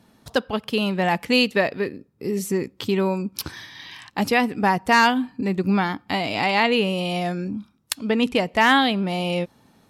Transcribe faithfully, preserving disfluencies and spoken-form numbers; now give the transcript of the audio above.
את הפרקים ולהקליט, וזה כאילו, את יודעת, באתר, לדוגמה, היה לי, בניתי אתר עם